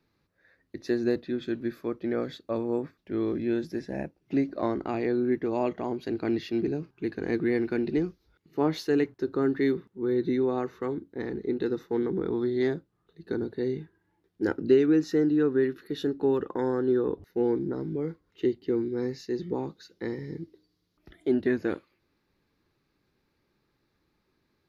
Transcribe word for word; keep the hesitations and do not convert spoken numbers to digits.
It says that you should be fourteen hours above to use this app. Click on I agree to all terms and conditions below. Click on agree and continue. First select the country where you are from and enter the phone number over here. Click on OK. Now they will send you a verification code on your phone number. Check your message box and enter the